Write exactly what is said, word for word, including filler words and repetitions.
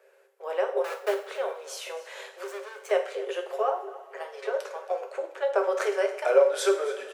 Voilà, on vous a appelé en mission. Vous avez été appelé, je crois, l'un et l'autre, en couple par votre évêque. Alors nous sommes du